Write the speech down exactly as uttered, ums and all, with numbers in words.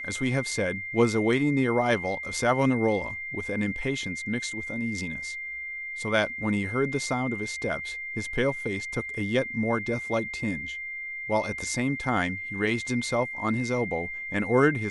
as we have said, was awaiting the arrival of Savonarola with an impatience mixed with uneasiness, so that, when he heard the sound of his steps, his pale face took a yet more death-like tinge, while at the same time he raised himself on his elbow and ordered his